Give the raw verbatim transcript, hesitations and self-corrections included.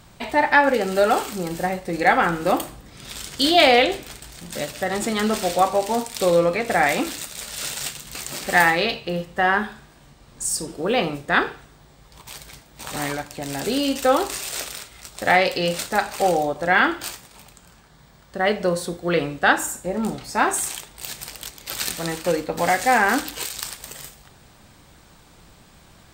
Voy a estar abriéndolo mientras estoy grabando. Y él, voy a estar enseñando poco a poco todo lo que trae. Trae esta suculenta. Voy a ponerlo aquí al ladito. Trae esta otra. Trae dos suculentas hermosas. Voy a poner todito por acá.